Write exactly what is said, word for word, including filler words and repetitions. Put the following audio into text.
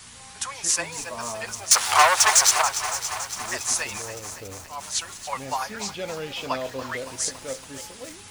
Between saying that the business of politics is not insane, officers or liars. Generation album that we picked up recently.